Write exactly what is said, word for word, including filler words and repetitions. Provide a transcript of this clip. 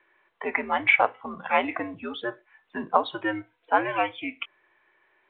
Der Gemeinschaft vom heiligen Josef sind außerdem zahlreiche